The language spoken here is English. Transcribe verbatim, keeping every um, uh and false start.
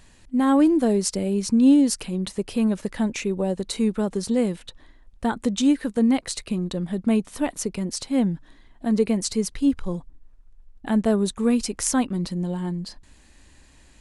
Now in those days news came to the king of the country where the two brothers lived, that the duke of the next kingdom had made threats against him and against his people, and there was great excitement in the land.